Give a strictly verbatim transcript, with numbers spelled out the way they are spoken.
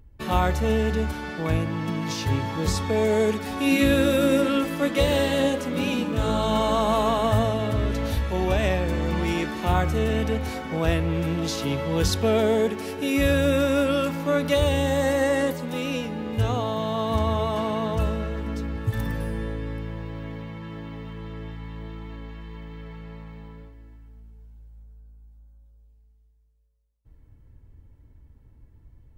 Parted when she whispered, "You'll forget me not." Where we parted when she whispered, "You'll forget me not."